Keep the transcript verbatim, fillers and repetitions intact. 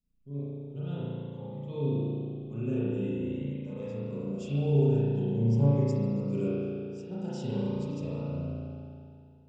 그, 그러면 거기도 원래 우리 나라에서도 시골에 농사를 짓는 분들은 새벽같이 일어나고 짓잖아.